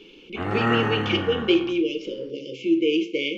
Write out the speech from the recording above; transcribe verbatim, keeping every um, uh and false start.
we we we can go maybe once for like a few days there